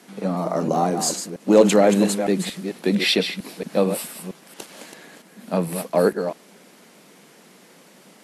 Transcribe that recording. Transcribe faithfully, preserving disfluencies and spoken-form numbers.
you know, our lives. We'll drive this big, big ship of of art.